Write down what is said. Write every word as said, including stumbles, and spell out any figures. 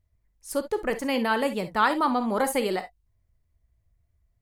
சொத்து பிரச்சனைனால என் தாய் மாமன் முறை செய்யல.